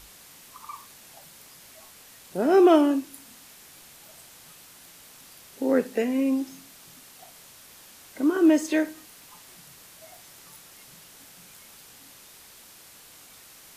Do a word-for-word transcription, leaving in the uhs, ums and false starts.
Come on. Poor things. Come on, mister.